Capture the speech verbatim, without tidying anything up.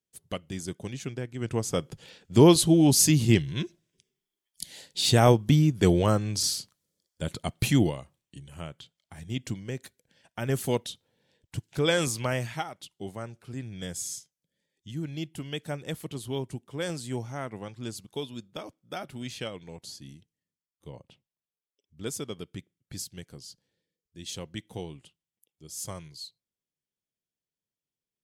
but there's a condition there given to us that those who will see him shall be the ones that are pure in heart. I need to make an effort to cleanse my heart of uncleanness. You need to make an effort as well to cleanse your heart of uncleanness, because without that we shall not see God. Blessed are the peacemakers. They shall be called the sons